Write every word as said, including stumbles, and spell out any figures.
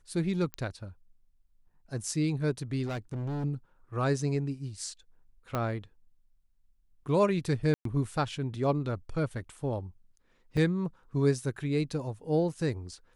So he looked at her, and seeing her to be like the moon rising in the east, cried, "Glory to him who fashioned yonder perfect form, him who is the creator of all things,